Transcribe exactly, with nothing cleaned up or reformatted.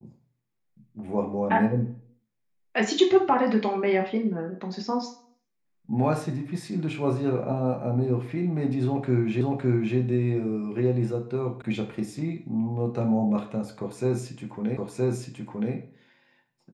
voir Ah, moi-même. euh, si tu peux me parler de ton meilleur film euh, dans ce sens. Moi, c'est difficile de choisir un, un meilleur film, mais disons que j'ai des euh, réalisateurs que j'apprécie, notamment Martin Scorsese, si tu connais. Scorsese, si tu connais.